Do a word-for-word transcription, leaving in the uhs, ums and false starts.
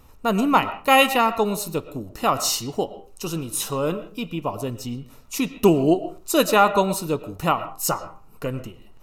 那你买该家公司的股票期货，就是你存一笔保证金去赌这家公司的股票涨跟跌。